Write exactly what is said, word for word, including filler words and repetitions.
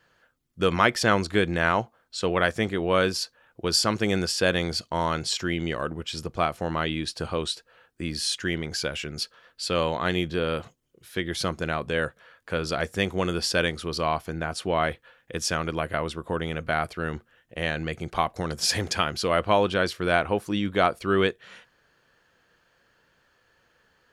The mic sounds good now. So what I think it was, was something in the settings on StreamYard, which is the platform I use to host these streaming sessions. So I need to figure something out there, because I think one of the settings was off, and that's why it sounded like I was recording in a bathroom and making popcorn at the same time. So I apologize for that. Hopefully you got through it.